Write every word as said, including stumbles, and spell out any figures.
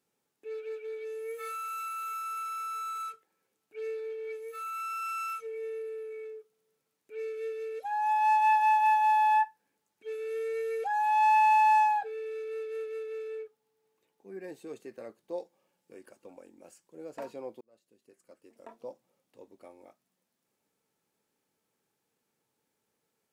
こういう練習をしていただくと良いかと思います。これが最初の音出しとして使っていただくと飛ぶ感が